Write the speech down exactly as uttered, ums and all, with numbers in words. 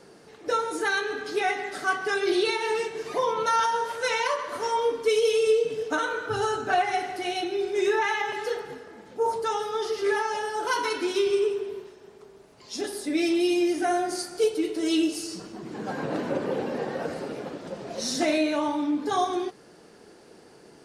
Dans un piètre atelier, on m'a fait apprenti, un peu bête et muette. Pourtant je leur avais dit, je suis institutrice. J'ai entendu